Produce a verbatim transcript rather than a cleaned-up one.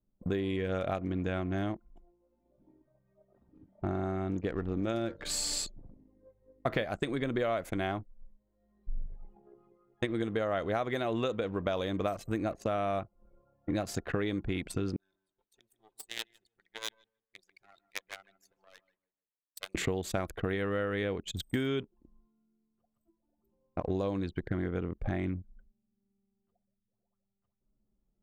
the uh, admin down now. And get rid of the mercs. Okay, I think we're going to be alright for now. I think we're going to be alright. We have again a little bit of rebellion, but that's I think that's uh I think that's the Korean peeps, isn't it? Central South Korea area, which is good. That loan is becoming a bit of a pain.